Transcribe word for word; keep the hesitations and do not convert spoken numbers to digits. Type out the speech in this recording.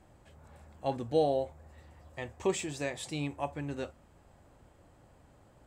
of the bowl and pushes that steam up into the